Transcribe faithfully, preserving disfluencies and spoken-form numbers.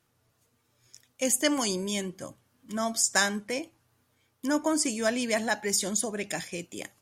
Este movimiento, no obstante, no consiguió aliviar la presión sobre Kajetia.